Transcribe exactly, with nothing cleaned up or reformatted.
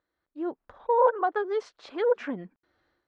You poor motherless children!